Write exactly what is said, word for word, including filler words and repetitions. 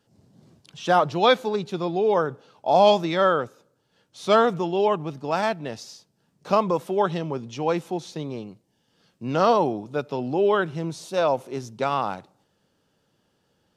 Shout joyfully to the Lord, all the earth. Serve the Lord with gladness. Come before Him with joyful singing. Know that the Lord Himself is God.